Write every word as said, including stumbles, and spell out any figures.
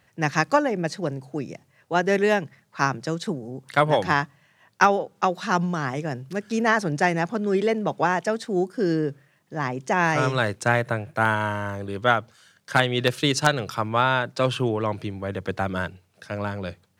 นะคะก็เลยมาชวนคุยว่าด้วยเรื่องความเจ้าชู้นะคะเอาเอาความหมายก่อนเมื่อกี้น่าสนใจนะเพราะนุ้ยเล่นบอกว่าเจ้าชู้คือหลายใจความหลายใจต่างๆหรือแบบใครมี definition ของคำว่าเจ้าชู้ลองพิมพ์ไว้เดี๋ยวไปตามอ่านข้างล่างเลย